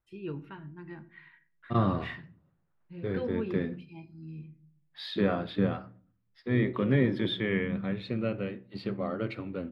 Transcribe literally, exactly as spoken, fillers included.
鸡油饭那个很好嗯，吃，对，对购物也很对对，便宜。是呀是呀，所以国内就是还是现在的一些玩儿的成本。